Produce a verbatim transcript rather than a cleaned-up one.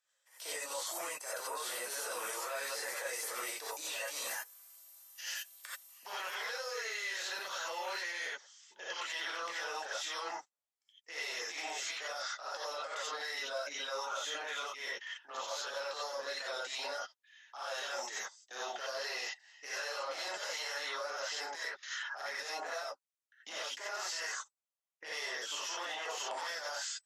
que nos cuente a todos los oyentes de W Radio acerca de este proyecto y Latina. Bueno, primero de ser embajador, eh, porque yo creo que la educación eh, dignifica a toda la persona y la, y la educación es lo que nos va a sacar a toda América Latina adelante. Educar eh, es dar herramientas y es ayudar a la gente a que tenga y alcance eh, sus sueños, sus metas,